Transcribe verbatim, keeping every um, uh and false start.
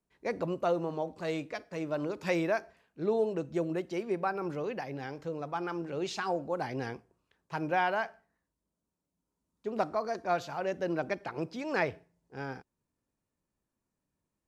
Cái cụm từ mà một thì, các thì và nửa thì đó luôn được dùng để chỉ vì ba năm rưỡi đại nạn, thường là ba năm rưỡi sau của đại nạn. Thành ra đó chúng ta có cái cơ sở để tin rằng cái trận chiến này à,